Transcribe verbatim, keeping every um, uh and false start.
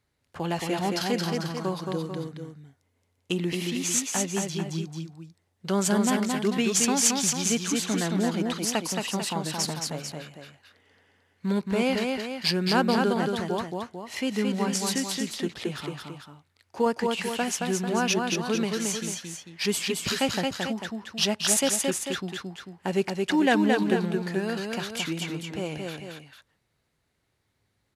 pour la faire entrer dans un corps d'homme. Et le Fils avait dit oui, dans un acte d'obéissance qui disait tout son amour et toute sa confiance envers son Père. Mon Père, je m'abandonne à toi, fais de moi ce qu'il te plaira. Quoi que tu fasses de moi, je te remercie. Je suis prête à tout, j'accepte tout, avec tout l'amour de mon cœur, car tu es mon Père.